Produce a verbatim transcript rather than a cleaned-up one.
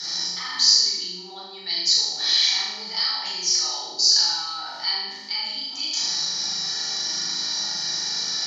absolutely monumental. And without his goals, uh, and and he did.